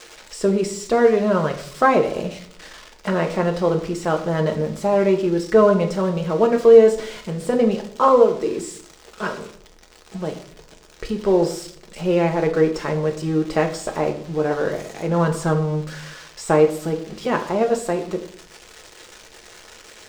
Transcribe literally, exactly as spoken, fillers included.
So he started in on like Friday, and I kind of told him peace out then. And then Saturday he was going and telling me how wonderful he is and sending me all of these um, like people's, hey, I had a great time with you texts. I, whatever. I know on some sites, like, yeah, I have a site that